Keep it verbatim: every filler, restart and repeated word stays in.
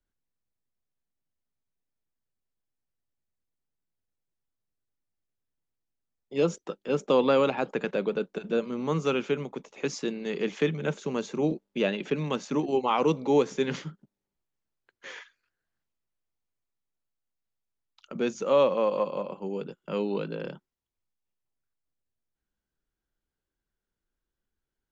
يا اسطى يا اسطى والله ولا حتى كانت أجودة. ده ده من منظر الفيلم كنت تحس ان الفيلم نفسه مسروق، يعني فيلم مسروق ومعروض جوه السينما. بس اه اه اه اه هو ده هو ده.